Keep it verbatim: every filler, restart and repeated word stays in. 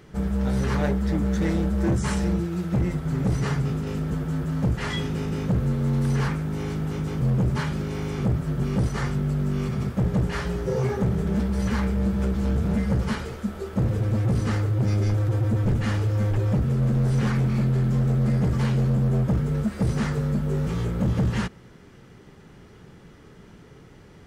I'd like to paint the scene.